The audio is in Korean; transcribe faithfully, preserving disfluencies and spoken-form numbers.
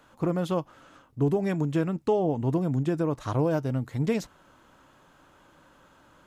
그러면서 노동의 문제는 또 노동의 문제대로 다뤄야 되는 굉장히